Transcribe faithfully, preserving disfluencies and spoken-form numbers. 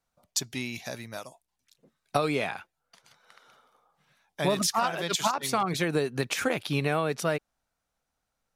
to be heavy metal. Oh yeah. And well, it's the, kind pop, of the pop songs are the, the trick, you know, it's like